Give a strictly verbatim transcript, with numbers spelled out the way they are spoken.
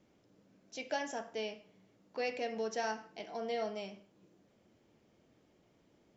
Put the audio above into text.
Chicken Satay Kueh Kemboja and Ondeh Ondeh